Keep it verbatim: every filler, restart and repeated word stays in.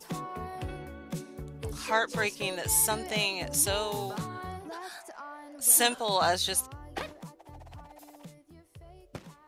heartbreaking that something so simple as just